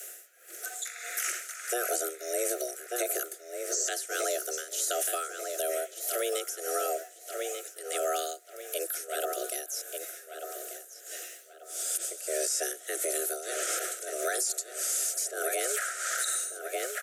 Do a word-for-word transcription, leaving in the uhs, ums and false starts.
That was unbelievable. Pickup. Best rally of the match so far. There were three nicks in a row. Three nicks, and they were all incredible gets. Incredible gets. I think he was uh, happy to have a rest. Start again. Start again.